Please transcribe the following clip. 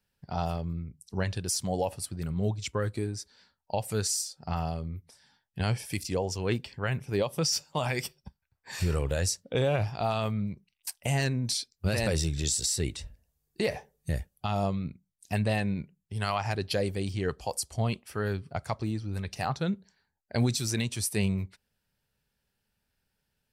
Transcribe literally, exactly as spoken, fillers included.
um, rented a small office within a mortgage broker's office, um, you know, fifty dollars a week rent for the office. Like good old days. Yeah. Um, and well, that's then, basically just a seat. Yeah. Yeah. Um, and then, you know, I had a J V here at Potts Point for a, a couple of years with an accountant, and which was an interesting